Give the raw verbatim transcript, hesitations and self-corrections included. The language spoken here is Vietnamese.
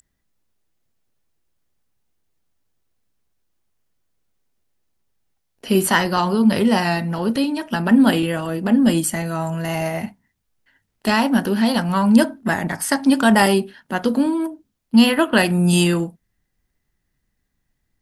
Thì Sài Gòn tôi nghĩ là nổi tiếng nhất là bánh mì rồi. Bánh mì Sài Gòn là cái mà tôi thấy là ngon nhất và đặc sắc nhất ở đây. Và tôi cũng nghe rất là nhiều